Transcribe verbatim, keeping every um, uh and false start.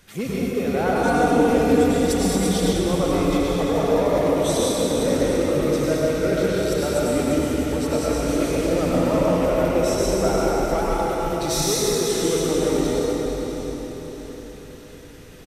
Recuperados os movimentos estão assistindo novamente a coloca do Santo André, da Universidade da Igreja dos Estados Unidos, onde está sendo feita uma nova terapia celular, de seis pessoas por mês.